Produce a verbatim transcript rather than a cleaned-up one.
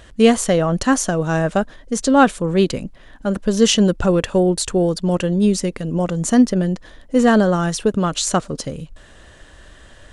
The essay on Tasso, however, is delightful reading, and the position the poet holds towards modern music and modern sentiment is analysed with much subtlety.